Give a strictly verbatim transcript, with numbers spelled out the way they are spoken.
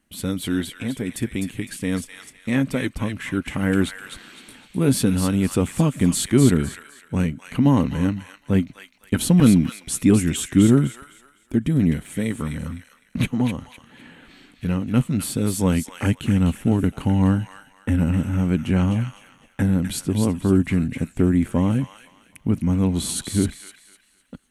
sensors, anti-tipping kickstands, anti-puncture tires. Listen, honey, it's a fucking scooter. Like, come on, man. Like, if someone steals your scooter, they're doing you a favor, man. Come on. You know, nothing says like, I can't afford a car and I don't have a job and I'm still a virgin at thirty-five with my little scooter.